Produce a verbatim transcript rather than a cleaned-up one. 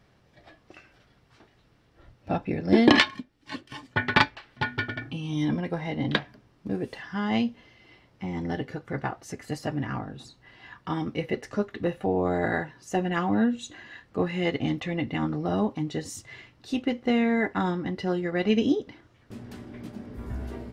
Pop your lid. And I'm going to go ahead and move it to high and let it cook for about six to seven hours. Um, if it's cooked before seven hours, go ahead and turn it down to low and just keep it there um, until you're ready to eat.